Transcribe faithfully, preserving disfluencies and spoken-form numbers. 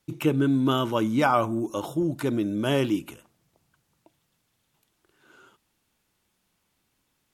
مما ضيعه أخوك من مالك.